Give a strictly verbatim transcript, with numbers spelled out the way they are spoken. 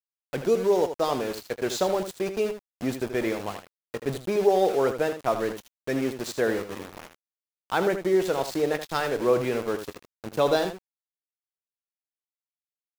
A good rule of thumb is, if there's someone speaking, use the video mic. If it's B-roll or event coverage, then use the stereo video mic. I'm Rick Beers, and I'll see you next time at Rode University. Until then,